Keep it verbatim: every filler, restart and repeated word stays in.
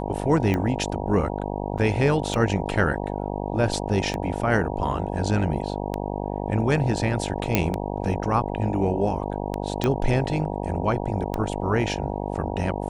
Before they reached the brook, they hailed Sergeant Carrick, lest they should be fired upon as enemies. And when his answer came, they dropped into a walk, still panting and wiping the perspiration from damp